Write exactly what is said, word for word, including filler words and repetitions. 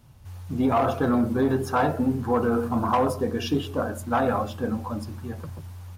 Die Ausstellung "Wilde Zeiten" wurde vom Haus der Geschichte als Leihausstellung konzipiert.